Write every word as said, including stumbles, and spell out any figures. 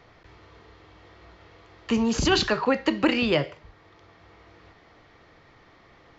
ты несешь какой то бред